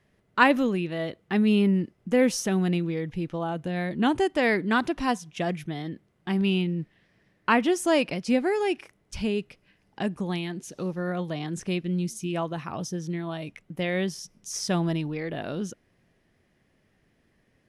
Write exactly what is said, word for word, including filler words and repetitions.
I believe it. I mean, there's so many weird people out there. Not that they're, not to pass judgment. I mean, I just like, do you ever like take a glance over a landscape and you see all the houses and you're like, there's so many weirdos.